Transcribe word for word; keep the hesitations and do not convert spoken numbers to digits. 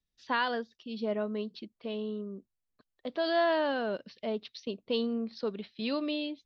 salas que geralmente tem. É toda. É tipo assim, tem sobre filmes,